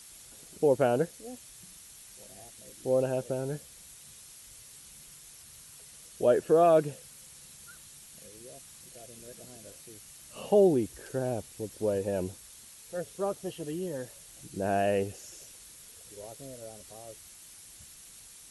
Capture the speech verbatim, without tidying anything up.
Four pounder. Yeah. Four and a half pounder. White frog. There you go. We got him right behind us too. Holy crap, let's weigh him. First frogfish of the year. Nice. You walking it around the pause?